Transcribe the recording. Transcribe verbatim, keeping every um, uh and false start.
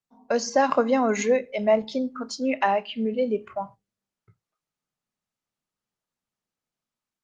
Ossa revient au jeu et Malkin continue à accumuler les points.